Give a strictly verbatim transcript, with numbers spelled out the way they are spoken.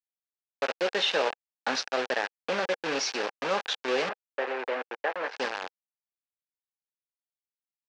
Per tot això, ens caldrà una definició no excloent de la identitat nacional.